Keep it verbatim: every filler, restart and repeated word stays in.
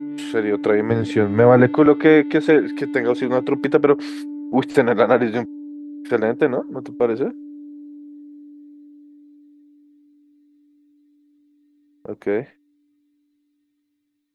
Sería otra dimensión. Me vale culo que, que, se, que tenga así una trupita, pero uy, tener la nariz de un excelente, ¿no? ¿No te parece? Ok.